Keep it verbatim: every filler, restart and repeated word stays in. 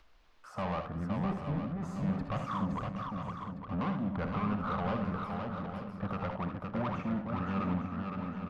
Салаты невесты съесть под шубой. Многие готовят холодец. Это такой очень жирный